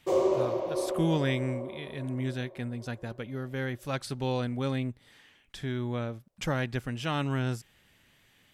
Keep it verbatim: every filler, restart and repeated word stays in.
uh, schooling in music and things like that, but you were very flexible and willing to uh, try different genres.